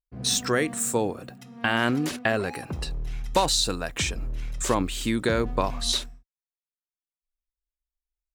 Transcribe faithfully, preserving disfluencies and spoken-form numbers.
Straightforward and elegant. Boss selection from Hugo Boss.